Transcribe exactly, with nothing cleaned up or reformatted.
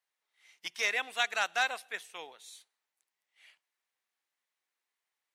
e queremos agradar as pessoas.